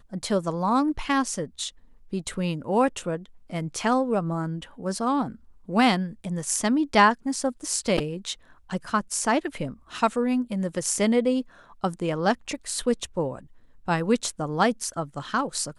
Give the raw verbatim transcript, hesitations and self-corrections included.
until the long passage between Ortrud and Telramund was on, when, in the semi-darkness of the stage, I caught sight of him hovering in the vicinity of the electric switchboard by which the lights of the house are